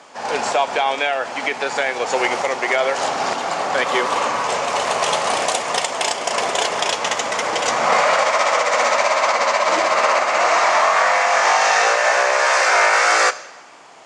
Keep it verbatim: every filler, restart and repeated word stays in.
and stuff down there. You get this angle so we can put them together. Thank you.